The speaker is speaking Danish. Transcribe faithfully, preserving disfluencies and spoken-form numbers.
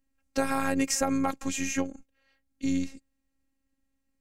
der har han ikke samme magtposition i